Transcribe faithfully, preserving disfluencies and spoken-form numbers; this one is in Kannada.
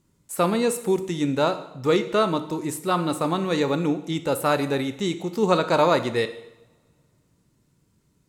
ಸಮಯಸ್ಫೂರ್ತಿಯಿಂದ ದ್ವೈತ ಮತ್ತು ಇಸ್ಲಾಂನ ಸಮನ್ವಯವನ್ನು ಈತ ಸಾರಿದ ರೀತಿ ಕುತೂಹಲಕರವಾಗಿದೆ.